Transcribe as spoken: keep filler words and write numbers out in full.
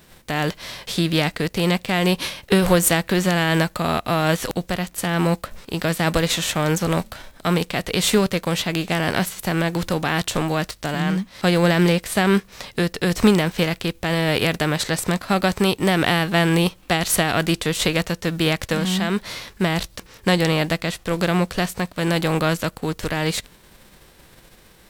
hívják őt énekelni. Ő hozzá közel állnak a, az operettszámok igazából, és a sanzonok, amiket, és jótékonysági gálán azt hiszem meg utóbb Ácson volt talán, mm. ha jól emlékszem, őt, őt mindenféleképpen érdemes lesz meghallgatni, nem elvenni persze a dicsőséget a többiektől mm. sem, mert nagyon érdekes programok lesznek, vagy nagyon gazdag kulturális